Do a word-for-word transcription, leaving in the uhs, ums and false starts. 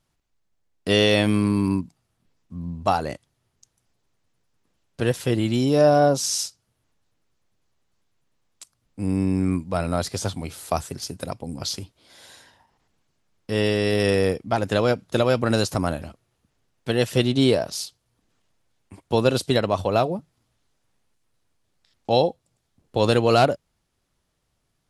Em, vale. ¿Preferirías... mm, bueno, no, es que esta es muy fácil si te la pongo así. Eh, vale, te la voy a, te la voy a poner de esta manera. ¿Preferirías poder respirar bajo el agua o poder volar